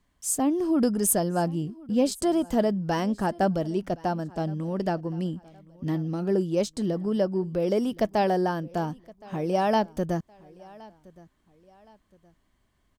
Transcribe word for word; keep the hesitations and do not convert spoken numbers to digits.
ಸಣ್ ಹುಡುಗ್ರ ಸಲ್ವಾಗಿ ಎಷ್ಟರೇ ಥರದ್ ಬ್ಯಾಂಕ್ ಖಾತಾ ಬರ್ಲಿಕತ್ತಾವಂತ ನೋಡ್ದಾಗೊಮ್ಮಿ ನನ್ ಮಗಳು ಎಷ್ಟ್ ಲಗೂಲಗೂ ಬೆಳಿಲಿಕತ್ತಾಳಲಾ ಅಂತ ಹಳ್ಯಾಳಾಗ್ತದ.